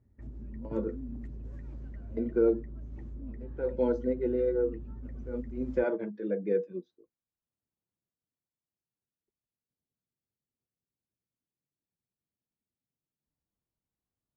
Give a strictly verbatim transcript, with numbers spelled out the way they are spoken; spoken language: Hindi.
और इनका इन तक पहुँचने के लिए कम से कम तीन चार घंटे लग गए थे उसको।